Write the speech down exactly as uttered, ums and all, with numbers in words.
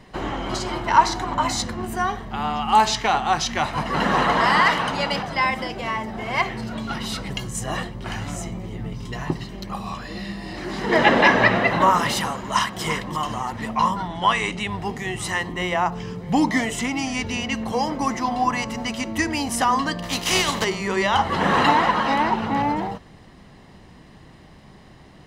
Şerife aşkım aşkımıza. Aa, aşka aşka. Ha, yemekler de geldi. Aşkınıza gelsin yemekler. Ay. Maşallah Kemal abi, amma yedim bugün sende ya. Bugün senin yediğini Kongo Cumhuriyeti'ndeki tüm insanlık iki yılda yiyor ya.